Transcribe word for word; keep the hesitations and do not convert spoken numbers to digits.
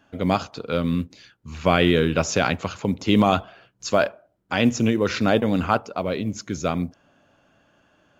gemacht, ähm, weil das ja einfach vom Thema zwar einzelne Überschneidungen hat, aber insgesamt